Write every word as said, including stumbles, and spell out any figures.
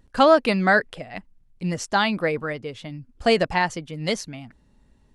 Kullak and Mertke, in the Steingraber edition, play the passage in this manner.